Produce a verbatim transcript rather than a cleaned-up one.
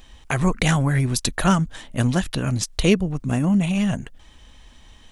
I wrote down where he was to come and left it on his table with my own hand.